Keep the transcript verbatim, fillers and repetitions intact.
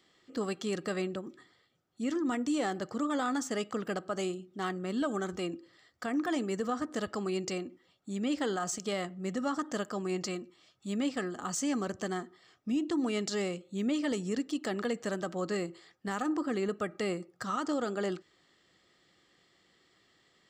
துவக்கி இருக்க வேண்டும். இருள் மண்டிய அந்த குறுகலான சிறைக்குள் கிடப்பதை நான் மெல்ல உணர்ந்தேன். கண்களை மெதுவாக திறக்க முயன்றேன். இமைகள் அசைய மெதுவாக திறக்க முயன்றேன். இமைகள் அசைய மறுத்தன. மீண்டும் முயன்று இமைகளை இறுக்கி கண்களை திறந்தபோது நரம்புகள் இழுபட்டு காதோரங்களில்